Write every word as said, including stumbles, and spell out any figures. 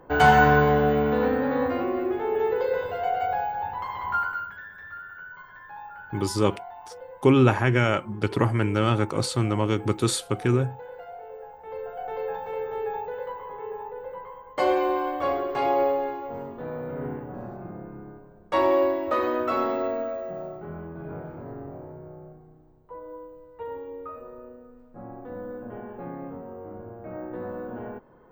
بالظبط. كل حاجة بتروح من دماغك أصلا، دماغك بتصفى كده.